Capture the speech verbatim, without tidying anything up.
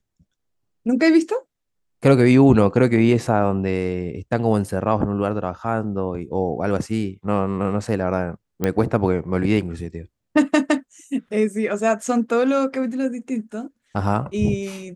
¿Nunca he visto? Creo que vi uno, creo que vi esa donde están como encerrados en un lugar trabajando y- o algo así. No, no, no sé, la verdad. Me cuesta porque me olvidé inclusive, tío. Eh, sí, o sea, son todos los capítulos distintos Ajá. y